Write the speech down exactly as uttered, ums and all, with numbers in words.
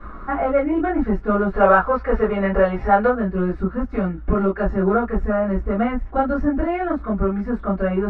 El edil manifestó los trabajos que se vienen realizando dentro de su gestión, por lo que aseguró que será en este mes cuando se entreguen los compromisos contraídos